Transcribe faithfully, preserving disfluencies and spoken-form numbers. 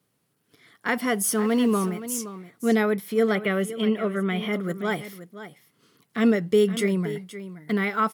I've had so, I've many, had moments so many moments when I would feel like I, would I was in like over my head with life. Head with life. I'm a big, I'm dreamer, a big dreamer, and I often